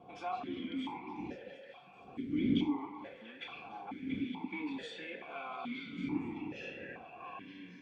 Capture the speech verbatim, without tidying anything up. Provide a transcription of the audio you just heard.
Example, the bridge work, you can say, uh,